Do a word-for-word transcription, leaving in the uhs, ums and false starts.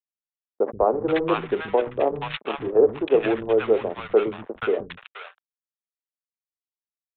Das Bahngelände mit dem Postamt und die Hälfte der Wohnhäuser waren völlig zerstört.